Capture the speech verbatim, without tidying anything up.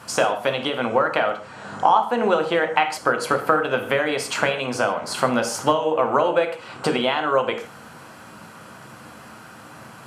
self in a given workout, often we'll hear experts refer to the various training zones, from the slow aerobic to the anaerobic